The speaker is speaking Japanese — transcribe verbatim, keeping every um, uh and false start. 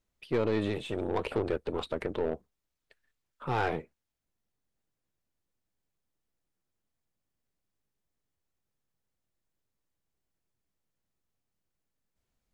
ピーアール エージェンシーも巻き込んでやってましたけど、はい。